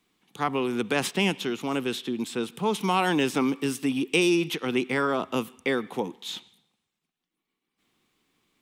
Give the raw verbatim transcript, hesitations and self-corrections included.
Probably the best answer is one of his students says, postmodernism is the age or the era of air quotes.